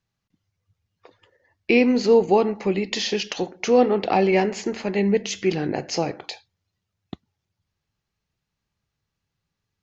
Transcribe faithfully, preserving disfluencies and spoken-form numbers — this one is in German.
Ebenso wurden politische Strukturen und Allianzen von den Mitspielern erzeugt.